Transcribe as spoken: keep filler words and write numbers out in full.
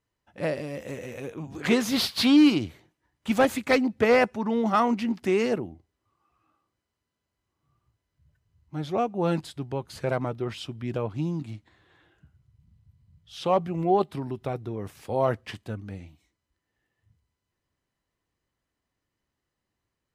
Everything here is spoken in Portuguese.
é, é, resistir, que vai ficar em pé por um round inteiro. Mas logo antes do boxeiro amador subir ao ringue, sobe um outro lutador, forte também.